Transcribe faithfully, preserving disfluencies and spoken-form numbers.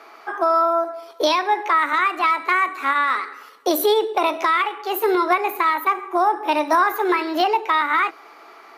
को यव कहा जाता था। इसी प्रकार किस मुगल शासक को फिरदौस मंजिल कहा